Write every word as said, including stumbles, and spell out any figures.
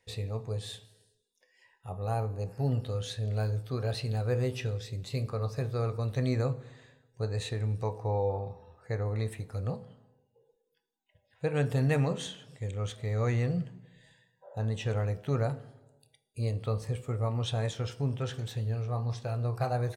Ha sido pues hablar de puntos en la lectura sin haber hecho, sin, sin conocer todo el contenido, puede ser un poco jeroglífico, ¿no? Pero entendemos que los que oyen han hecho la lectura y entonces pues vamos a esos puntos que el Señor nos va mostrando cada vez